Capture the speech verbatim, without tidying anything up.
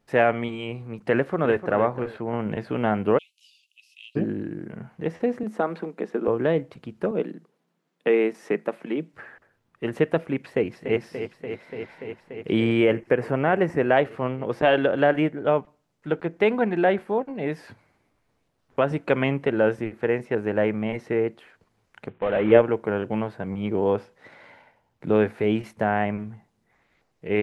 O sea, mi, mi teléfono de trabajo es un, es un Android. ¿Sí? El- ese es el Samsung que se dobla, el chiquito, el eh, Z Flip. El Z Flip seis es. Y el personal es el iPhone. O sea, lo, la di- lo- lo que tengo en el iPhone es básicamente las diferencias del iMessage, que por ahí hablo con algunos amigos, lo de FaceTime.